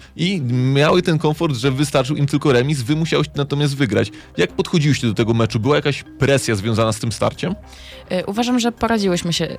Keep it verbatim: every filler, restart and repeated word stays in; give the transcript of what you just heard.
I miały ten komfort, że wystarczył im tylko remis, wy musiałeś natomiast wygrać. Jak podchodziłyście do tego meczu? Była jakaś presja związana z tym starciem? Uważam, że poradziłyśmy się